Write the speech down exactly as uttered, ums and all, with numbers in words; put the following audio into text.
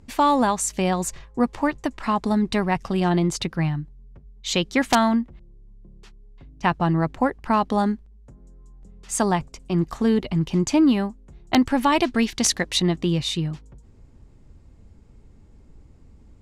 If all else fails, report the problem directly on Instagram. Shake your phone, tap on Report Problem, select Include and Continue, and provide a brief description of the issue.